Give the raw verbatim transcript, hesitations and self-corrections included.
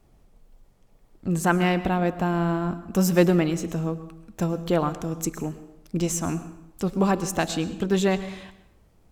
Za mňa je práve tá, to zvedomenie si toho, toho tela, toho cyklu, kde som. To bohate stačí, pretože